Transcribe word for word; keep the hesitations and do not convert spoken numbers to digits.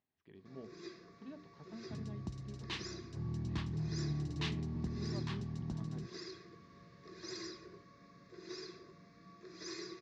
ですけれども、それだと加算されないっていうことになりますので、それはどういうふうに考えるか。